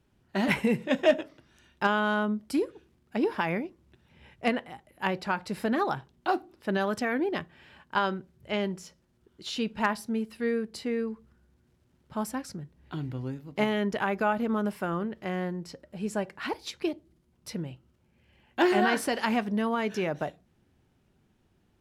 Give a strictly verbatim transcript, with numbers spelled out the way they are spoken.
um, do you, are you hiring? And I talked to Fenella. Oh. Fenella Taormina. Um, and she passed me through to Paul Saxman. Unbelievable. And I got him on the phone, and he's like, how did you get to me? And I said, I have no idea, but